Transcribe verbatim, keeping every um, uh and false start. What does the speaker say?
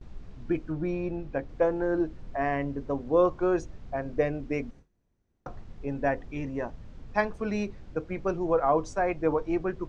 between the tunnel and the workers, and then they in that area. Thankfully, the people who were outside, they were able to